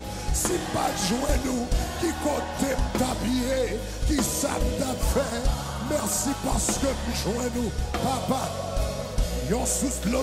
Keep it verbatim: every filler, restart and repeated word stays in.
Si pas jouer nous, qui côté t'habiller, qui ça t'a fait. Merci parce que jouer nous, papa. Yon sous